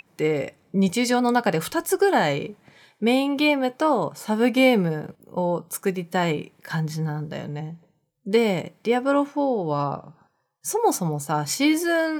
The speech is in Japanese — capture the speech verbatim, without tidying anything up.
って日常の中でふたつぐらいメインゲームとサブゲームを作りたい感じなんだよね。で、ディアブロフォーはそもそもさ、シーズ